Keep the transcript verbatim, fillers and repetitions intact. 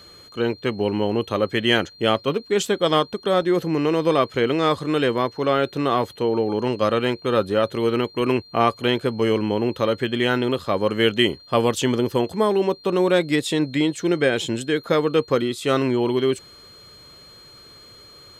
reňkde bolmagyny talap edýär. Ýatladyp geçsek Azatlyk radiosymundan ozal apreliň ahyryna Liverpool aýatyny awtologlaryň gara reňkli radiator gödenekleriniň ak reňke boýalmagynyň talap edilýändigini habar berdi. Habarçymyzyň soňky maglumatlaryna görä geçen dinç güni beşinji dekabrda polisiýanyň ýol gödäwçi